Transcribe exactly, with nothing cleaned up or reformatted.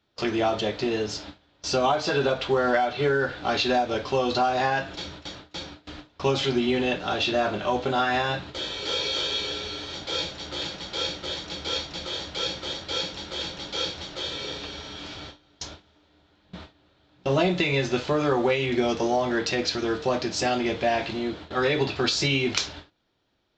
looks like the object is. So I've set it up to where out here I should have a closed hi-hat. Closer to the unit I should have an open hi-hat. The lame thing is the further away you go, the longer it takes for the reflected sound to get back, and you are able to perceive